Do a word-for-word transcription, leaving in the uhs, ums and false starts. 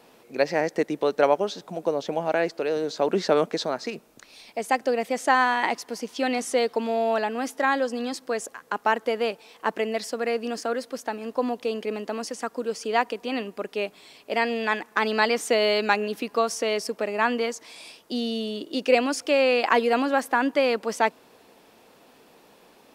Gracias a este tipo de trabajos es como conocemos ahora la historia de los dinosaurios y sabemos que son así. Exacto, gracias a exposiciones eh, como la nuestra, los niños, pues aparte de aprender sobre dinosaurios, pues también como que incrementamos esa curiosidad que tienen, porque eran an animales eh, magníficos, eh, súper grandes, y, y creemos que ayudamos bastante pues a